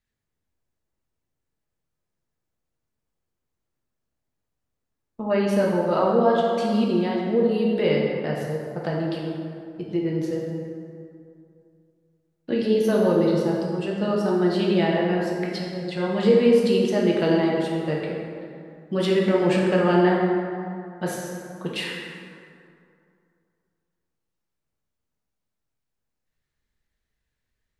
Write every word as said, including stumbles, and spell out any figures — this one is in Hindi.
तो वही सब होगा। अब वो आज थी ही नहीं, आज वो लीव पे है ऐसे, पता नहीं क्यों इतने दिन से। तो यही सब हुआ मेरे साथ, तो मुझे तो समझ ही नहीं आ रहा है मैं उसके पीछे क्यों जाऊँ। मुझे भी इस टीम से निकलना है कुछ भी करके, मुझे भी प्रमोशन करवाना है बस। कुछ